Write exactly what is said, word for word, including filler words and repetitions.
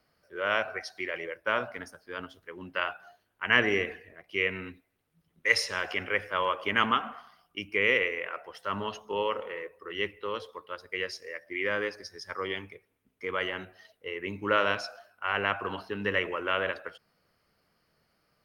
La ciudad respira libertad, que en esta ciudad no se pregunta a nadie a quién besa, a quién reza o a quién ama, y que eh, apostamos por eh, proyectos, por todas aquellas eh, actividades que se desarrollen, que, que vayan eh, vinculadas a la promoción de la igualdad de las personas.